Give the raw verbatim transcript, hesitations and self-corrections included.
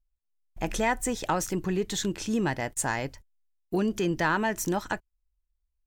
erklärt sich aus dem politischen Klima der Zeit und den damals noch